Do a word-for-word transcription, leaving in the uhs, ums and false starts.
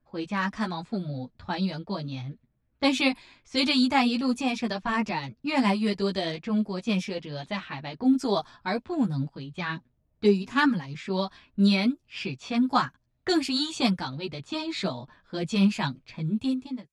回家看望父母，团圆过年。但是随着“一带一路”建设的发展，越来越多的中国建设者在海外工作而不能回家。对于他们来说，年是牵挂，更是一线岗位的坚守和肩上沉甸甸的